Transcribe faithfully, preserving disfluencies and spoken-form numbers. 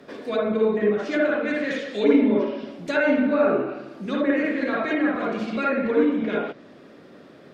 Cuando demasiadas veces oímos, da igual, no merece la pena participar en política.